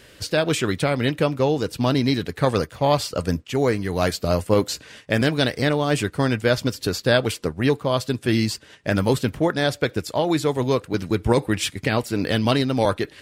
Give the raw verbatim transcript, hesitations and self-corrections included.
Establish a retirement income goal. That's money needed to cover the cost of enjoying your lifestyle, folks. And then we're going to analyze your current investments to establish the real cost and fees. And the most important aspect that's always overlooked with, with brokerage accounts and, and money in the market,